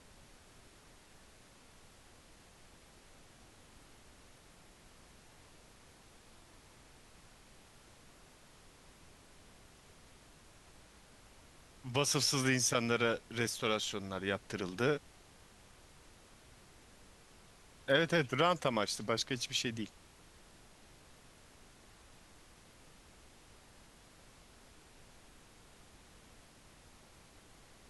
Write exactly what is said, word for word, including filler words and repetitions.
Vasıfsız insanlara restorasyonlar yaptırıldı. Evet evet, rant amaçlı, başka hiçbir şey değil.